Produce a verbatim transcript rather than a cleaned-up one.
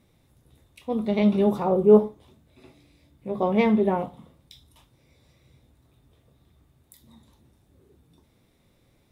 คนก็แห้งหิวเขาอยู่หิวเขาแห้งพี่น้อง